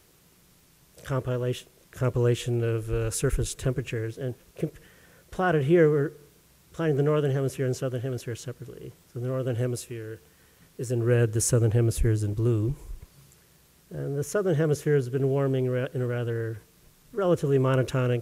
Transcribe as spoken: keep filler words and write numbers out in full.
compilation compilation of uh, surface temperatures, and plotted here, we're plotting the northern hemisphere and southern hemisphere separately. So the northern hemisphere is in red, the southern hemisphere is in blue. And the southern hemisphere has been warming ra in a rather relatively monotonic